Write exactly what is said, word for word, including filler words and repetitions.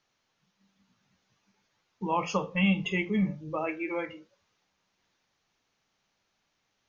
Lots of men take women, Baggy writing.